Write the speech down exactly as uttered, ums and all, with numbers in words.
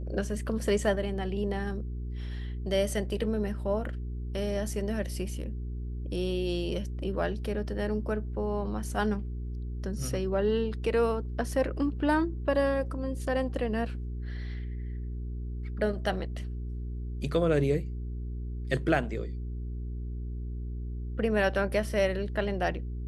no sé cómo se dice, adrenalina, de sentirme mejor eh, haciendo ejercicio. Y este, igual quiero tener un cuerpo más sano. Entonces Mm. igual quiero hacer un plan para comenzar a entrenar prontamente. ¿Y cómo lo haríais? El plan, digo yo. Primero tengo que hacer el calendario.